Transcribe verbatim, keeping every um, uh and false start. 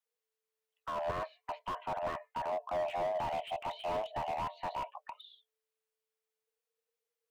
El mas està format per un conjunt d'edificacions de diverses èpoques.